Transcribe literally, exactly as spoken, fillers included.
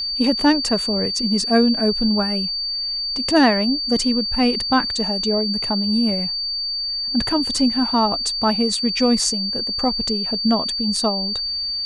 He had thanked her for it in his own open way, declaring that he would pay it back to her during the coming year, and comforting her heart by his rejoicing that the property had not been sold.